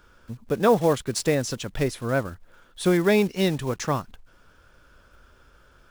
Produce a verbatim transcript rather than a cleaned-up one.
But no horse could stand such a pace forever, so he reined in to a trot.